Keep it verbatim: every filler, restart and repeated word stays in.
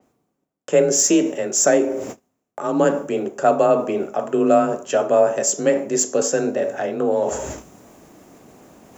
Ken Seet and Shaikh Ahmad bin Bakar bin Abdullah Jabbar has met this person that I know of.